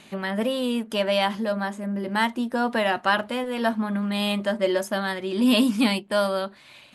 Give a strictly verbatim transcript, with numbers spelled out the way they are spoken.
en Madrid, que veas lo más emblemático, pero aparte de los monumentos, del oso madrileño y todo.